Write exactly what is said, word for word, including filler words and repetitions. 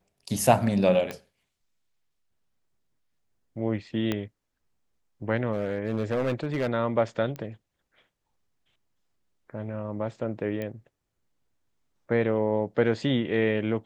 quizás mil dólares. Uy, sí. Bueno, eh, en ese momento sí ganaban bastante, ganaban bastante bien. Pero, pero sí, eh, lo